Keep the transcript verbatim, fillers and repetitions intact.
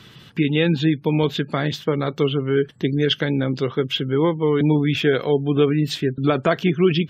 pieniędzy i pomocy państwa na to, żeby tych mieszkań nam trochę przybyło, bo mówi się o budownictwie dla takich ludzi,